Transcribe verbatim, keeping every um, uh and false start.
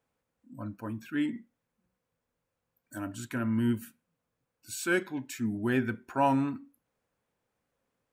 one point three. And I'm just going to move the circle to where the prong